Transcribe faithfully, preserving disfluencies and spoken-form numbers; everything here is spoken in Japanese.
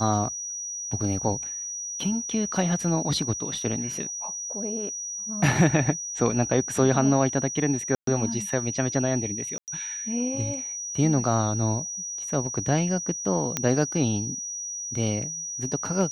あー、僕ね、こう、研究開発のお仕事をしてるんです。かっこいい。はい。そう、なんかよくそういう反応はいただけるんですけど、でもはい。実際はめちゃめちゃ悩んでるんですよ。で、っええていうのはい。が、あの、実は僕、大学と大学院でずっと科学